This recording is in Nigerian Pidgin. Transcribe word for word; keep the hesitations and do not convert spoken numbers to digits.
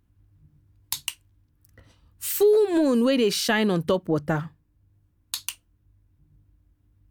Full moon wey dey shine on top water.